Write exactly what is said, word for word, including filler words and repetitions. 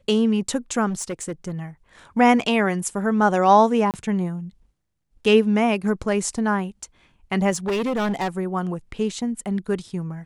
Amy took drumsticks at dinner, ran errands for her mother all the afternoon, gave Meg her place tonight, and has waited on everyone with patience and good humor.